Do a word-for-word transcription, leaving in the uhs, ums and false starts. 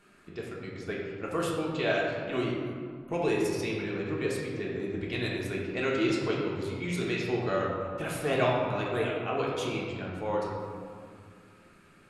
Differently, because like when I first spoke to you, you know, you, probably it's the same when you like probably I speak to in the beginning is like energy is quite low because usually most folk are kind of fed up and they're like, right, I want to change going forward.